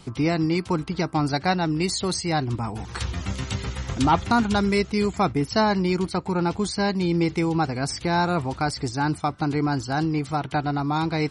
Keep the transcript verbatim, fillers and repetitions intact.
dia ny politika mpanjakana amin'ny sosialim-bahoaka. Mampitandrina meteo fabetsa ny rotsakorana kosa ny meteo Madagasikara voakasika izany fampitandremana izany ny faritra Antanamanga